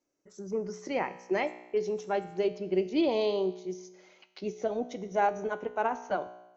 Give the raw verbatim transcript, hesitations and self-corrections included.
industriais, né? Que a gente vai dizer de ingredientes que são utilizados na preparação.